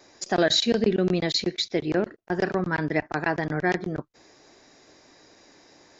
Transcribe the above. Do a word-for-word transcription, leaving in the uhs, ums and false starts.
La instal·lació d'il·luminació exterior ha de romandre apagada en horari nocturn.